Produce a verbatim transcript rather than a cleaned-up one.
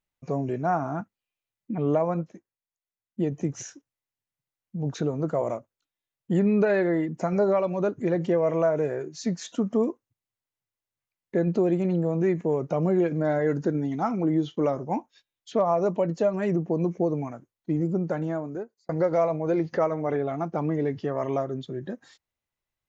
பார்த்தோம் அப்படின்னா eleventh ethics புக்ஸில் வந்து கவர் ஆகும். இந்த சங்க காலம் முதல் இலக்கிய வரலாறு சிக்ஸ்த்து டு டென்த் வரைக்கும் நீங்கள் வந்து இப்போ தமிழ் எடுத்துருந்தீங்கன்னா உங்களுக்கு யூஸ்ஃபுல்லாக இருக்கும். ஸோ அதை படித்தாங்கன்னா இதுக்கு வந்து போதுமானது. இதுக்குன்னு தனியாக வந்து சங்க காலம் முதல் இக்காலம் வரையிலான தமிழ் இலக்கிய வரலாறுன்னு சொல்லிட்டு